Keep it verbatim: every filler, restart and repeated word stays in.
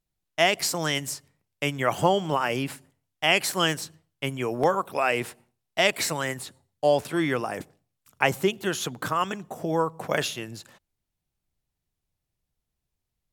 excellence in your home life, excellence in your work life, excellence all through your life. I think there's some common core questions